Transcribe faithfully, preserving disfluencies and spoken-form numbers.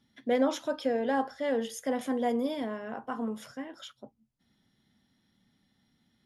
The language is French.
Mais non, je crois que là, après, heu, jusqu'à la fin de l'année, heu, à part mon frère, je crois